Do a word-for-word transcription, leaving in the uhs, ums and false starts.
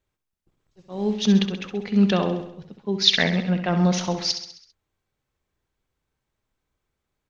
Evolved into a talking doll with a pull string and a gunless holster.